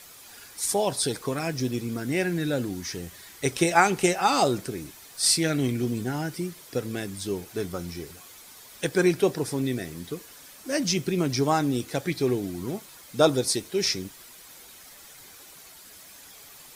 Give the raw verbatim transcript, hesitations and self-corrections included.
forza e il coraggio di rimanere nella luce e che anche altri siano illuminati per mezzo del Vangelo. E per il tuo approfondimento, leggi prima Giovanni capitolo uno, dal versetto cinque